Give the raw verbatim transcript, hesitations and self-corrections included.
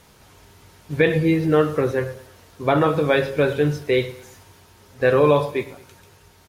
When he is not present, one of the vice presidents takes the role of Speaker.